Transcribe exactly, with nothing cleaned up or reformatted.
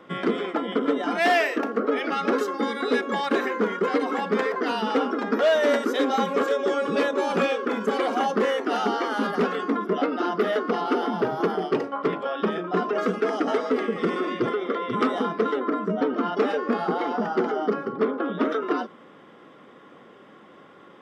মানুষ মরলে পরে বিচার হবে কার, সে মানুষ মরলে পরে বিচার হবে কার, আমি বুঝলাম না ব্যাপার, কি বলে মানুষ মরে, আমি বুঝলাম না ব্যাপার।